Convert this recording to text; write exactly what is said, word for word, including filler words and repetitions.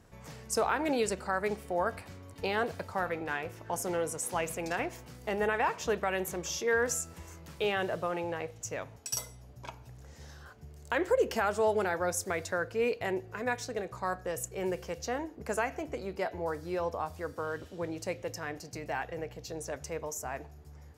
So I'm going to use a carving fork and a carving knife, also known as a slicing knife. And then I've actually brought in some shears and a boning knife too. I'm pretty casual when I roast my turkey, and I'm actually going to carve this in the kitchen because I think that you get more yield off your bird when you take the time to do that in the kitchen instead of table side.